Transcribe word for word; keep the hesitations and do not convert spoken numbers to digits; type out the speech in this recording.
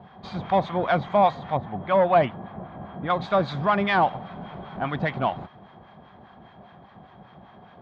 as possible, as fast as possible. Go away. The oxidizer is running out, and we're taking off.